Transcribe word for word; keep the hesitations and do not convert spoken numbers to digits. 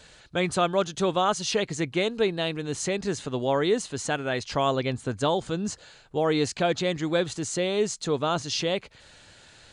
Meantime, Roger Tuivasa-Sheck has again been named in the centres for the Warriors for Saturday's trial against the Dolphins. Warriors coach Andrew Webster says Tuivasa-Sheck